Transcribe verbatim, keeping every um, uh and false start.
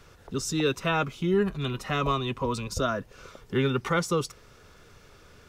You'll see a tab here and then a tab on the opposing side. You're going to depress those